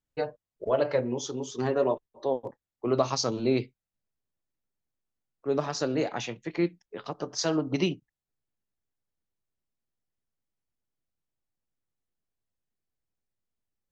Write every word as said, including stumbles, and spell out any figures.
ولا كان وصل نص نهائي دوري الابطال. كل ده حصل ليه؟ كل ده حصل ليه؟ عشان فكره خط التسلل الجديد.